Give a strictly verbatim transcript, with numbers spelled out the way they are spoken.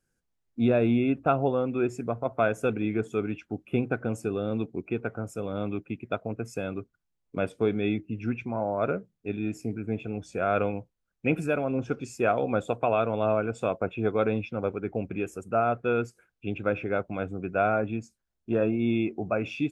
E aí tá rolando esse bafafá, essa briga sobre, tipo, quem tá cancelando, por que tá cancelando, o que que tá acontecendo. Mas foi meio que de última hora, eles simplesmente anunciaram, nem fizeram um anúncio oficial, mas só falaram lá, olha só, a partir de agora a gente não vai poder cumprir essas datas, a gente vai chegar com mais novidades. E aí o baixista